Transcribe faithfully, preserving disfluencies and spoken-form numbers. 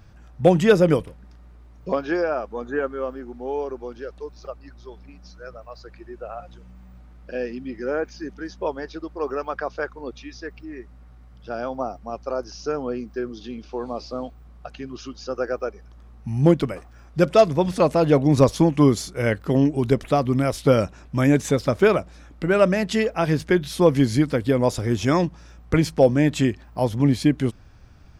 Bom dia, Zé Milton. Bom dia, bom dia, meu amigo Moro, bom dia a todos os amigos ouvintes, né, da nossa querida rádio é, Imigrantes, e principalmente do programa Café com Notícia, que já é uma, uma tradição aí em termos de informação aqui no sul de Santa Catarina. Muito bem. Deputado, vamos tratar de alguns assuntos é, com o deputado nesta manhã de sexta-feira. Primeiramente, a respeito de sua visita aqui à nossa região, principalmente aos municípios